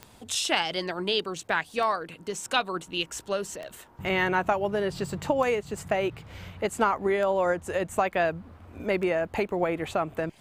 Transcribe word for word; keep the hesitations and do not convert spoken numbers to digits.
shed in their neighbor's backyard discovered the explosive. And I thought, well, then it's just a toy, it's just fake, it's not real, or it's it's like a maybe a paperweight or something.